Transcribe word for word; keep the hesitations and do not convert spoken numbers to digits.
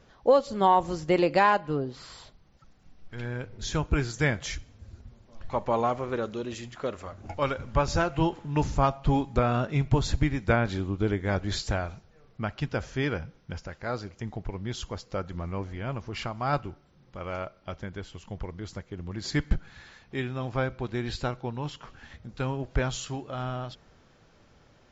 Os novos delegados. É, senhor presidente. Com a palavra, a vereadora Egídio Carvalho. Olha, baseado no fato da impossibilidade do delegado estar na quinta-feira, nesta casa, ele tem compromisso com a cidade de Manuel Viana, foi chamado para atender seus compromissos naquele município, ele não vai poder estar conosco, então eu peço a